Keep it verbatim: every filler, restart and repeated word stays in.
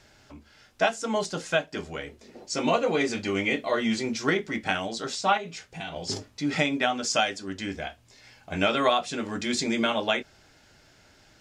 That's the most effective way. Some other ways of doing it are using drapery panels or side panels to hang down the sides that would do that. Another option of reducing the amount of light